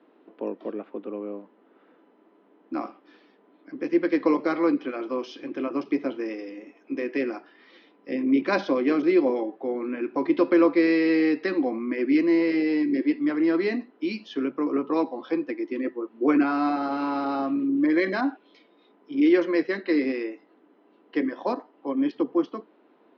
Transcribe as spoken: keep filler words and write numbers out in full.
Por, por la foto lo veo. No, en principio hay que colocarlo entre las dos, entre las dos piezas de, de tela. En mi caso, ya os digo, con el poquito pelo que tengo me viene, me, me ha venido bien, y se lo he, lo he probado con gente que tiene pues buena melena, y ellos me decían que, que mejor con esto puesto